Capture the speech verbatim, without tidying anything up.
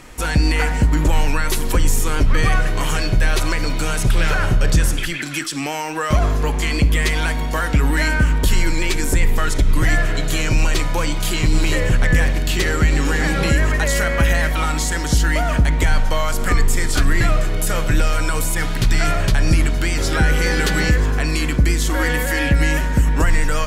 We won't ransom for your son back. A hundred thousand make them guns clap. Or just some people get your mom robbed. Broke in the game like a burglary. Kill you niggas in first degree. You getting money, boy, you kidding me. I got the cure and the remedy. I trap a half along the symmetry. I got bars, penitentiary. Tough love, no sympathy. I need a bitch like Hillary. I need a bitch who really feeling me. Run it up.